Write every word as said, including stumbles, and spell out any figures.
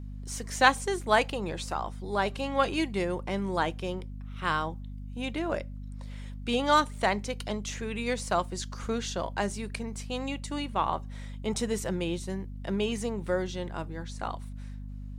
success is liking yourself, liking what you do, and liking how you do it. Being authentic and true to yourself is crucial as you continue to evolve into this amazing, amazing version of yourself.